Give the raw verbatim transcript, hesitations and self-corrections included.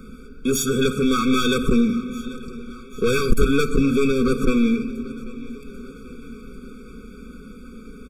يصلح لكم أعمالكم ويغفر لكم ذنوبكم